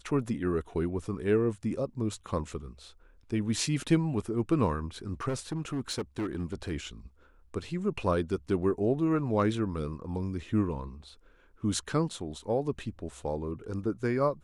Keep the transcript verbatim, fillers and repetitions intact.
toward the Iroquois with an air of the utmost confidence. They received him with open arms and pressed him to accept their invitation, but he replied that there were older and wiser men among the Hurons, whose counsels all the people followed, and that they ought